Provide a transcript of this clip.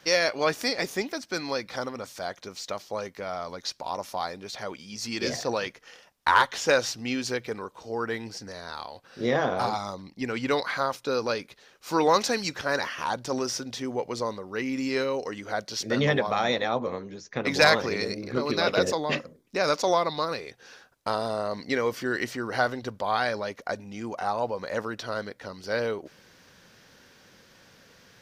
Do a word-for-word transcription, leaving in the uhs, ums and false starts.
Yeah, well, I think I think that's been like kind of an effect of stuff like uh, like Spotify and just how easy it is yeah. to like access music and recordings now. Yeah. Um, you know, you don't have to like for a long time you kind of had to listen to what was on the radio, or you had to spend. And then you had to buy of, an album, just kind of exactly. And you know, and that, like that's it. a lot. Yeah, that's a lot of money. Um, you know, if you're if you're having to buy like a new album every time it comes out.